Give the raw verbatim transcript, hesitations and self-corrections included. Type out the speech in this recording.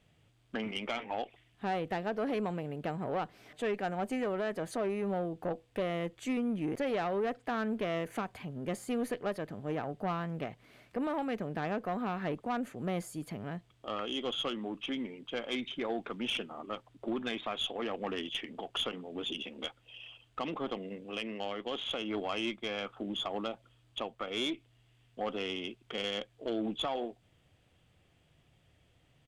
明年更好。係，大家都希望明年更好啊！最近我知道咧，就稅務局嘅專員，即係有一單嘅法庭嘅消息咧，就同佢有關嘅。咁啊，可唔可以同大家講下係關乎咩事情咧？誒、呃，呢、這個稅務專員即係 A T O Commissioner 咧，管理晒所有我哋全國稅務嘅事情嘅。咁佢同另外嗰四位嘅副手咧，就俾我哋嘅澳洲